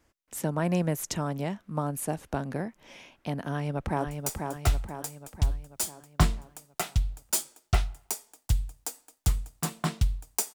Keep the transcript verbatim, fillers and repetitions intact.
So my name is Tanya Monsef Bunger, and I am a proud, I am a proud, I am a proud, I am a proud, I am a proud, I am a proud.